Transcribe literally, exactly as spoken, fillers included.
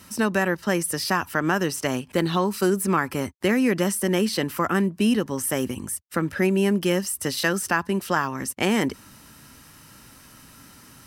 There's no better place to shop for Mother's Day than Whole Foods Market. They're your destination for unbeatable savings, from premium gifts to show-stopping flowers and